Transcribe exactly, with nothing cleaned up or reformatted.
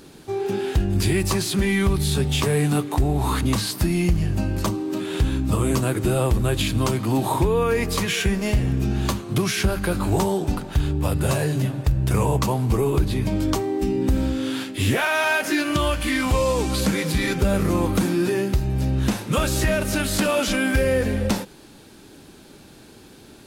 Дети смеются, чай на кухне стынет, но иногда в ночной глухой тишине душа, как волк, по дальним тропам бродит. Я одинокий волк среди дорог и лет, но сердце все же верит.